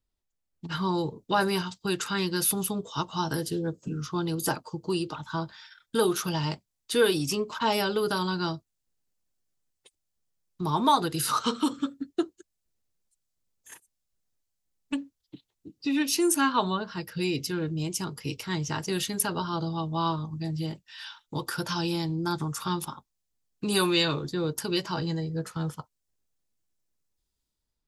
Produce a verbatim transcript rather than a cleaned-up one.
然后外面还会穿一个松松垮垮的，就是比如说牛仔裤，故意把它露出来，就是已经快要露到那个毛毛的地方，就是身材好吗？还可以，就是勉强可以看一下。就是身材不好的话，哇，我感觉我可讨厌那种穿法。你有没有就特别讨厌的一个穿法？